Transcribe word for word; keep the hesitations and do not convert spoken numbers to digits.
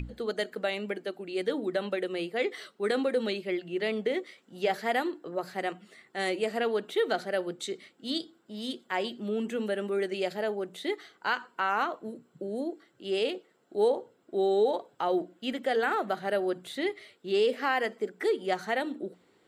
பயன்படுத்துவதற்கு பயன்படுத்தக்கூடியது உடம்படுமைகள். உடம்படுமைகள் இரண்டு, யகரம் வகரம். யகர ஒற்று வகர ஒற்று. இ இ ஐ மூன்றும் வரும்பொழுது யகர ஒற்று. அ ஆ உ உ ஏ ஓ ஓ ஔ இதுக்கெல்லாம் வகர ஒற்று. ஏகாரத்திற்கு யகரம் உ